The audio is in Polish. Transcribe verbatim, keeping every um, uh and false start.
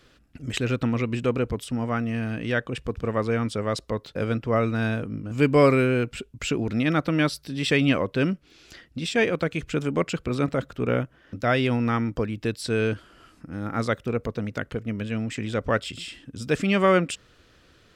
Myślę, że to może być dobre podsumowanie, jakoś podprowadzające Was pod ewentualne wybory przy, przy urnie. Natomiast dzisiaj nie o tym. Dzisiaj o takich przedwyborczych prezentach, które dają nam politycy, a za które potem i tak pewnie będziemy musieli zapłacić. Zdefiniowałem